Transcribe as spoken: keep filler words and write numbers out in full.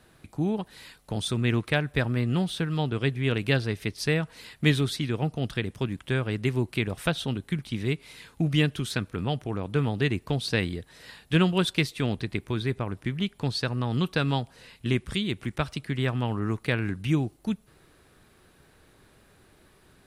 cours. Consommer local permet non seulement de réduire les gaz à effet de serre, mais aussi de rencontrer les producteurs et d'évoquer leur façon de cultiver, ou bien tout simplement pour leur demander des conseils. De nombreuses questions ont été posées par le public concernant notamment les prix et plus particulièrement le local bio coûte